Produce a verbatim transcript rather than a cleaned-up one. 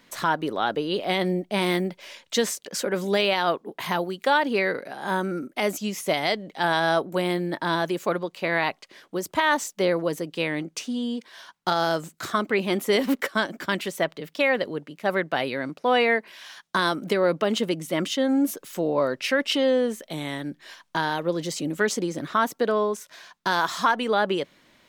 Hobby Lobby and and just sort of lay out how we got here. Um, as you said, uh, when uh, the Affordable Care Act was passed, there was a guarantee of comprehensive con- contraceptive care that would be covered by your employer. Um, there were a bunch of exemptions for churches and uh, religious universities and hospitals. Uh, Hobby Lobby